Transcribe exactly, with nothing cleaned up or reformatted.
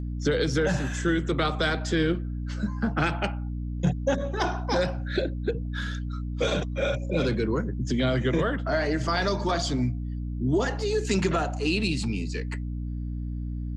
Is there, is there some truth about that too? Another good word. It's another good word. All right, your final question. What do you think about eighties music?